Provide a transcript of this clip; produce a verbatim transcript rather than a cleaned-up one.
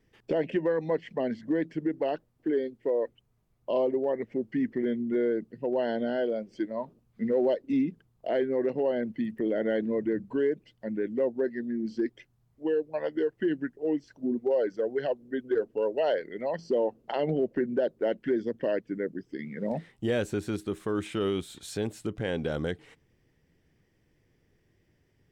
Thank you very much, man. It's great to be back playing for all the wonderful people in the Hawaiian Islands, you know. You know what, E? I know the Hawaiian people, and I know they're great, and they love reggae music. We're one of their favorite old school boys, and we haven't been there for a while, you know? So I'm hoping that that plays a part in everything, you know? Yes, this is the first shows since the pandemic.